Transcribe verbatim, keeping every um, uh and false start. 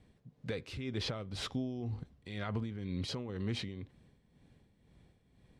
that kid that shot up the school, and I believe in somewhere in Michigan,